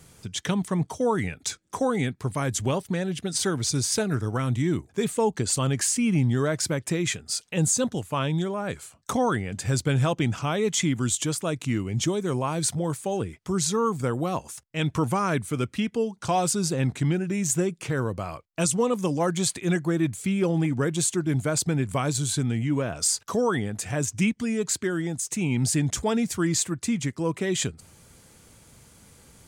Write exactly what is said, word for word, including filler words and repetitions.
That come from Corient. Corient provides wealth management services centered around you. They focus on exceeding your expectations and simplifying your life. Corient has been helping high achievers just like you enjoy their lives more fully, preserve their wealth, and provide for the people, causes, and communities they care about. As one of the largest integrated fee-only registered investment advisors in the U S, Corient has deeply experienced teams in twenty-three strategic locations.